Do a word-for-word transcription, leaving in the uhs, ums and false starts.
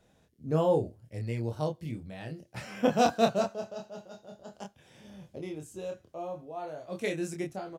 No, and they will help you, man. I need a sip of water. Okay, this is a good time.